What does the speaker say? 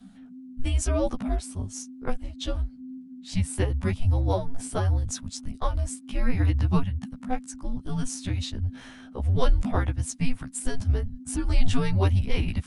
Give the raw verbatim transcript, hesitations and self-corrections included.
"These are all the parcels, are they, John?" she said, breaking a long silence which the honest carrier had devoted to the practical illustration of one part of his favorite sentiment, certainly enjoying what he ate, if